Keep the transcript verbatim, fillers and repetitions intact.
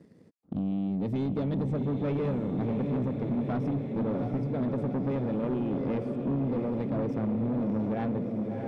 Y definitivamente ser pro player, la gente piensa que es muy fácil, pero específicamente ser pro player de LoL es un dolor de cabeza muy, muy grande.